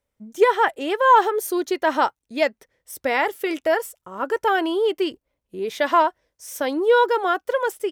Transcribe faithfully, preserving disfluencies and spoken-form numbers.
अद्य एव अहं सूचितः यत् स्पेर् फिल्टर्स् आगतानि इति। एषः संयोगमात्रम् अस्ति!